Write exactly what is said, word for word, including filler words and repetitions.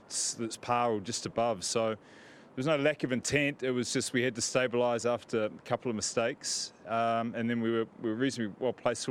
that's par or just above. So there was no lack of intent. It was just we had to stabilise after a couple of mistakes, um, and then we were, we were reasonably well placed.